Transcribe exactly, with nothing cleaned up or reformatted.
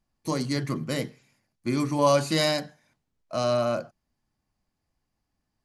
做一些准备，比如说先呃